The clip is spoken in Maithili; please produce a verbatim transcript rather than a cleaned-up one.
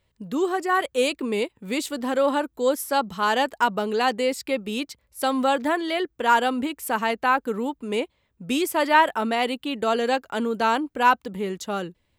दू हजार एक मे विश्व धरोहर कोष सँ भारत आ बांग्लादेश के बीच संवर्धन लेल प्रारंभिक सहायताक रूपमे बीस हजार अमेरिकी डॉलरक अनुदान प्राप्त भेल छल।